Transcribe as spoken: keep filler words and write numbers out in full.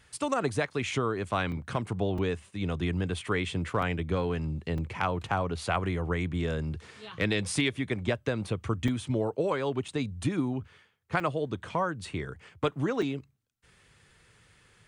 Still not exactly sure if I'm comfortable with, you know, the administration trying to go and, and kowtow to Saudi Arabia and, yeah. and and see if you can get them to produce more oil, which they do kind of hold the cards here. But really,